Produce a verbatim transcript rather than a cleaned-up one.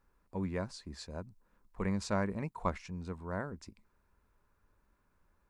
"Oh yes," he said, putting aside any questions of rarity.